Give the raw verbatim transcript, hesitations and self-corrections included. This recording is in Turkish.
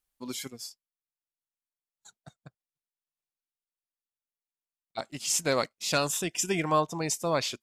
Buluşuruz. Ya ikisi de bak şansı ikisi de yirmi altı Mayıs'ta başladı.